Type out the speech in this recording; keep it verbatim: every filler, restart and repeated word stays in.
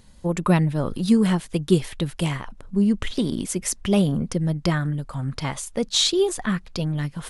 Lord Grenville, you have the gift of gab. Will you please explain to Madame la Comtesse that she is acting like a